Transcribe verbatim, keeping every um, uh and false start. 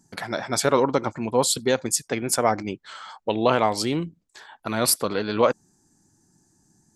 احنا احنا سعر الاوردر كان في المتوسط بيقف من ستة جنيه ل سبعة جنيه. والله العظيم. انا يا اسطى ال- الوقت